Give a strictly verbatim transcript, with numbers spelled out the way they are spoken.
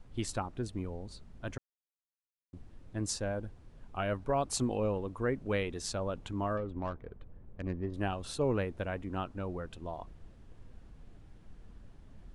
He stopped his mules, addressed them, and said, "I have brought some oil a great way to sell at tomorrow's market, and it is now so late that I do not know where to lodge."